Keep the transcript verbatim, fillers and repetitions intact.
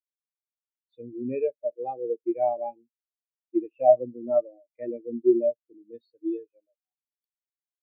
Sangonera parlava de tirar avant i deixar abandonada aquella gandula que només sabia gemegar.